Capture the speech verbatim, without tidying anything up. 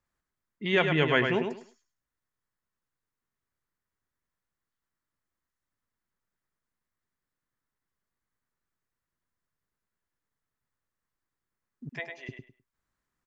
E a Bia vai junto? Entendi.